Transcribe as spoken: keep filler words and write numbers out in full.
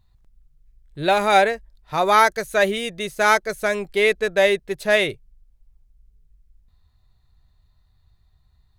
लहर हवाक सही दिशाक सङ्केत दैत छै।